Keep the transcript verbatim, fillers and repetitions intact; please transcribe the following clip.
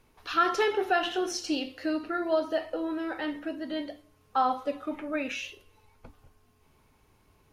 Part-time professional Steve Cooper was the owner and president of the corporation.